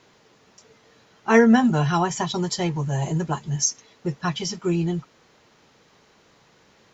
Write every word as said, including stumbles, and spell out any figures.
I remember how I sat on the table there in the blackness, with patches of green and